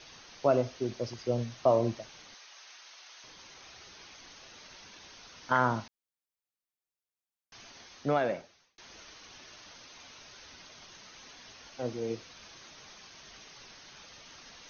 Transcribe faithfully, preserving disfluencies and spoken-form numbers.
¿Cuál es tu posición favorita? Ah, nueve. Ok.